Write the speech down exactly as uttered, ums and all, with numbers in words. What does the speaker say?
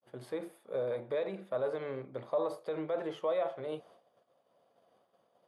في الصيف آه، إجباري، فلازم بنخلص الترم بدري شوية عشان إيه